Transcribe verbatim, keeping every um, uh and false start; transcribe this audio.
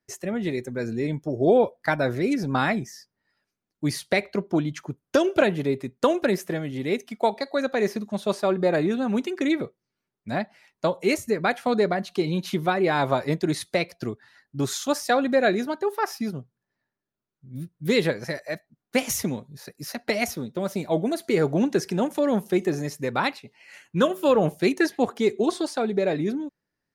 extrema-direita brasileira empurrou cada vez mais o espectro político tão para a direita e tão para a extrema-direita que qualquer coisa parecida com social-liberalismo é muito incrível, né? Então, esse debate foi um debate que a gente variava entre o espectro do social-liberalismo até o fascismo. Veja, é péssimo, isso é péssimo. Então, assim, algumas perguntas que não foram feitas nesse debate não foram feitas porque o social-liberalismo